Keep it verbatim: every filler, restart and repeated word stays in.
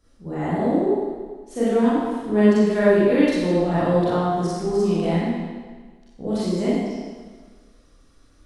"Well?" said Ralph, rendered very irritable by old Arthur's pausing again. "What is it?"